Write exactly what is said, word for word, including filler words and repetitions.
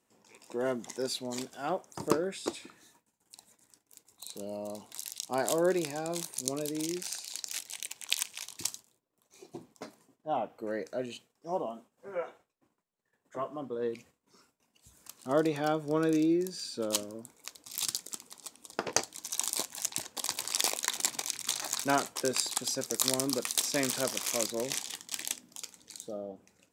grab this one out first. So I already have one of these. Ah, great. I just, hold on. Ugh. Drop my blade. I already have one of these, so. Not this specific one, but the same type of puzzle. So